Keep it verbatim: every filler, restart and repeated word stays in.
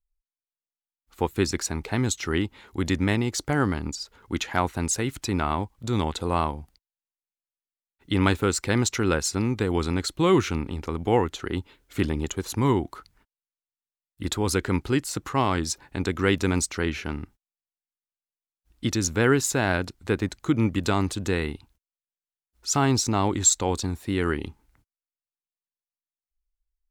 For physics and chemistry, we did many experiments, which health and safety now do not allow. In my first chemistry lesson, there was an explosion in the laboratory, filling it with smoke. It was a complete surprise and a great demonstration. It is very sad that it couldn't be done today. Science now is taught in theory.